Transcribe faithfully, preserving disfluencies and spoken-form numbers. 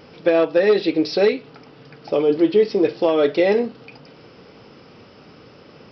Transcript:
valve there, as you can see. So I'm reducing the flow again.